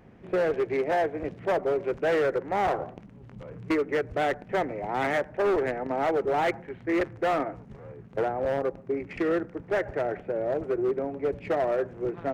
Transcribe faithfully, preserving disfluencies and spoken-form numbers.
He says if he has any trouble today or tomorrow, he'll get back to me. I have told him I would like to see it done, but I want to be sure to protect ourselves that we don't get charged with some